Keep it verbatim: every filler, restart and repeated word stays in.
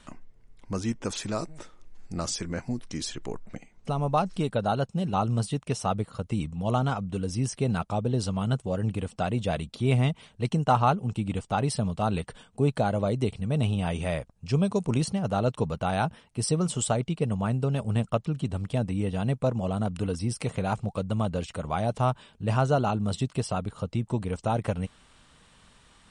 मजीद तफसीलात नासिर महमूद की इस रिपोर्ट में। इस्लामाबाद की एक अदालत ने लाल मस्जिद के साबिक खतीब मौलाना अब्दुल अजीज के नाकाबिले जमानत वारंट गिरफ्तारी जारी किए हैं, लेकिन ताहाल उनकी गिरफ्तारी से मुतालिक कोई कार्रवाई देखने में नहीं आई है। जुमे को पुलिस ने अदालत को बताया कि सिविल सोसाइटी के नुमाइंदों ने उन्हें कत्ल की धमकियां दिए जाने पर मौलाना अब्दुल अजीज के खिलाफ मुकदमा दर्ज करवाया था, लिहाजा लाल मस्जिद के साबिक खतीब को गिरफ्तार करने